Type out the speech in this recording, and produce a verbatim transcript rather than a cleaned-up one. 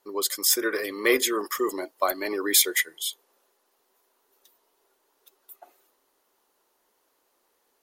and was considered a major improvement by many researchers.